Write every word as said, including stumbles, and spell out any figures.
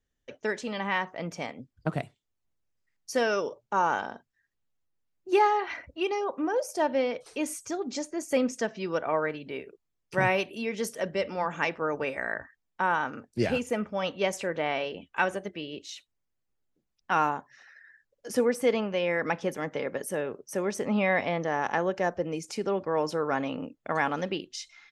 like thirteen and a half and ten. Okay. So, uh, yeah, you know, most of it is still just the same stuff you would already do, right? Okay. You're just a bit more hyper aware. Um, yeah. Case in point, yesterday I was at the beach. Uh, so we're sitting there, my kids weren't there, but so, so we're sitting here and, uh, I look up and these two little girls are running around on the beach.